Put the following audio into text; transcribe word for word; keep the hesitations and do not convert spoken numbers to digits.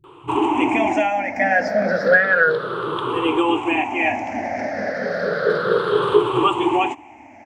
He comes out and he kind of swings his ladder, and he goes back in. Must be watching.